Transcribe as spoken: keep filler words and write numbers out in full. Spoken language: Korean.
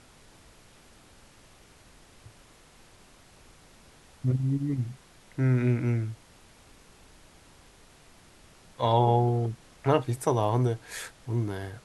음, 음, 음, 음. 어, 나랑 비슷하다. 근데, 맞네.